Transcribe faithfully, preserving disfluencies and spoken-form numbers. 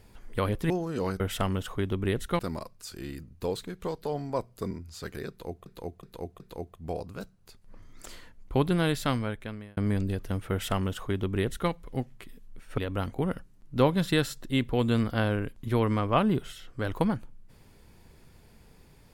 Jag heter och jag heter Samhällsskydd och beredskap. Mats. Idag ska vi prata om vattensäkerhet och, och, och, och badvett. Podden är i samverkan med Myndigheten för Samhällsskydd och beredskap och flera brandkårer. Dagens gäst i podden är Jorma Vallius. Välkommen!